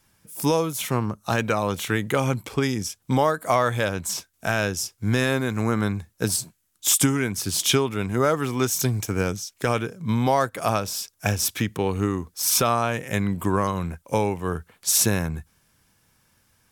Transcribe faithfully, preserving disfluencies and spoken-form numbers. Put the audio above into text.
flows from idolatry. God, please mark our heads as men and women, as students, as children, whoever's listening to this. God, mark us as people who sigh and groan over sin.